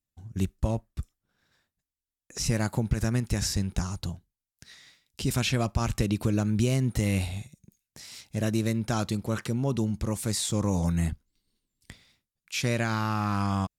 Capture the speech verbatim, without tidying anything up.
l'hip hop si era completamente assentato. Chi faceva parte di quell'ambiente era diventato in qualche modo un professorone. C'era